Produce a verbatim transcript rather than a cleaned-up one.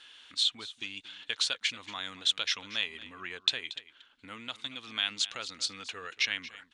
with the exception of my own especial maid, Maria Tate, know nothing of the man's presence in the turret chamber.